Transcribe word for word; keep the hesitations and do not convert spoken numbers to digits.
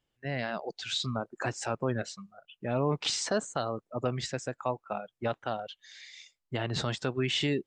Ne yani, otursunlar birkaç saat oynasınlar. Yani o kişisel sağlık. Adam istese kalkar, yatar. Yani sonuçta bu işi